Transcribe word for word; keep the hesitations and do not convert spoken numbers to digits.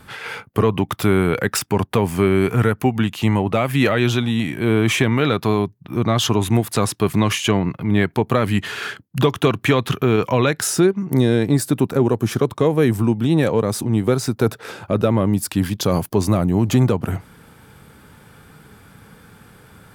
produkt eksportowy Republiki Mołdawii, a jeżeli się mylę, to nasz rozmówca z pewnością mnie poprawi. Doktor Piotr Oleksy, Instytut Europy Środkowej w Lublinie oraz Uniwersytet Adama Mickiewicza w Poznaniu. Dzień dobry.